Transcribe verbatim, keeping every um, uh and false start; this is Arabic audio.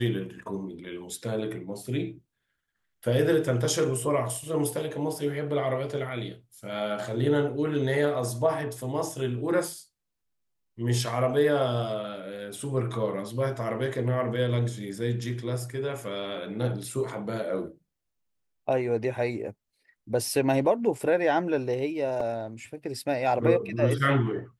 للكم- للمستهلك المصري، فقدرت تنتشر بسرعة، خصوصا المستهلك المصري بيحب العربيات العالية. فخلينا نقول إن هي أصبحت في مصر الأورس مش عربية آه، سوبر كار، أصبحت عربية كأنها عربية لاكجري زي الجي كلاس كده، فالسوق حبها قوي. ايوه دي حقيقة. بس ما هي برضو فراري عاملة اللي هي، مش فاكر اسمها ايه، عربية كده اس. بروسانجو.